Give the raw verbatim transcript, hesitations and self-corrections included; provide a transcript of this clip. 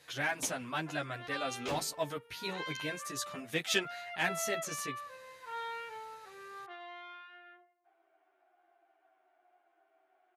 grandson Mandla Mandela's loss of appeal against his conviction and sentencing.